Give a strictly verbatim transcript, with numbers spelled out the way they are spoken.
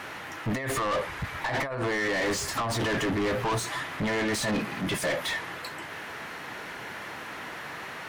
Therefore, acalvaria is considered to be a post-neurulation defect.